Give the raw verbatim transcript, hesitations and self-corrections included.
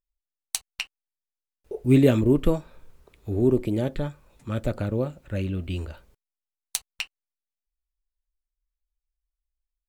William Ruto, Uhuru Kenyatta, Martha Karua, Raila Odinga.